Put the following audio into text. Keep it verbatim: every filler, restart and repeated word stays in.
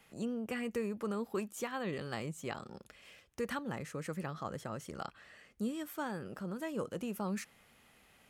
应该对于不能回家的人来讲，对他们来说是非常好的消息了。年夜饭可能在有的地方